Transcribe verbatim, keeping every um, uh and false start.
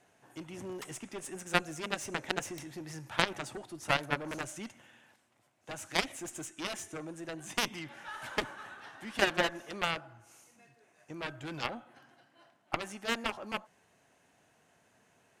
in diesen, es gibt jetzt insgesamt, Sie sehen das hier, man kann das hier, ein bisschen peinlich, das hoch zu zeigen, weil wenn man das sieht, das rechts ist das erste, und wenn Sie dann sehen, die Bücher werden immer, immer dünner, aber sie werden auch immer